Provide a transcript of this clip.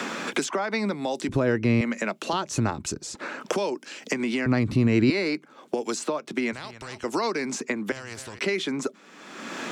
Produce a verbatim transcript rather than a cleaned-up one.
describing the multiplayer game in a plot synopsis. Quote, in the year nineteen eighty-eight, what was thought to be an outbreak of rodents in various locations